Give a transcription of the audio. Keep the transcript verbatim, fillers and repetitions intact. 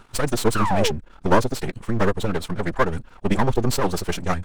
Besides this source of information, the laws of the state, framed by representatives from every part of it, will be almost of themselves a sufficient guide.